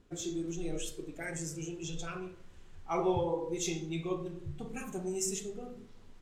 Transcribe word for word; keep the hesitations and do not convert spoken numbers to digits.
siebie różnie, ja już spotykałem się z różnymi rzeczami, albo wiecie, niegodnym, to prawda, my nie jesteśmy godni.